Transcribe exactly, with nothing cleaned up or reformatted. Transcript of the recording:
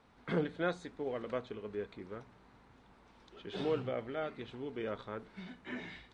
לפני הסיפור על הבת של רבי עקיבא, ששמואל ואבלת ישבו ביחד